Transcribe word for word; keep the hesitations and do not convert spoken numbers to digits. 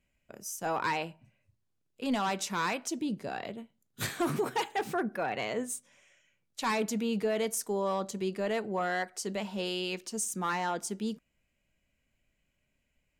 So I, you know, I tried to be good, whatever good is. Tried to be good at school, to be good at work, to behave, to smile, to be